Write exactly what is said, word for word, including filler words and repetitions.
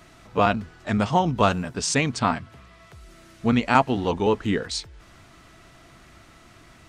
button and the home button at the same time when the Apple logo appears.